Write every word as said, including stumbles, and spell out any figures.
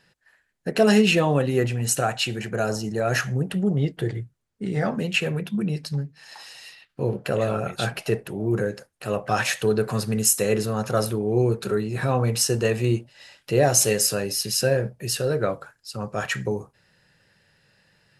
Aquela região ali administrativa de Brasília, eu acho muito bonito ali. E realmente é muito bonito, né? Pô, aquela Realmente. arquitetura, aquela parte toda com os ministérios um atrás do outro, e realmente você deve ter acesso a isso. Isso é, isso é legal, cara. Isso é uma parte boa.